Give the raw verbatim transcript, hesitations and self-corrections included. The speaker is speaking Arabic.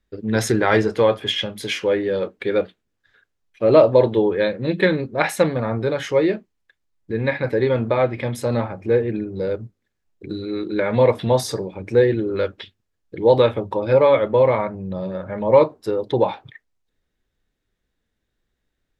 الناس اللي عايزة تقعد في الشمس شوية كده. فلا برضو يعني ممكن أحسن من عندنا شوية، لأن إحنا تقريبا بعد كام سنة هتلاقي ال- ال- العمارة في مصر، وهتلاقي ال- الوضع في القاهرة عبارة عن عمارات طوب أحمر.